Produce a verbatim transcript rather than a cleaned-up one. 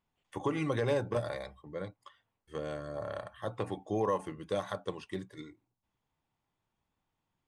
في كل المجالات بقى يعني، خد بالك. فحتى في الكوره، في البتاع، حتى مشكله ال...